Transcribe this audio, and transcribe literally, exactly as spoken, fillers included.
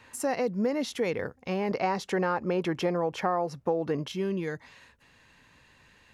NASA Administrator and astronaut Major General Charles Bolden Junior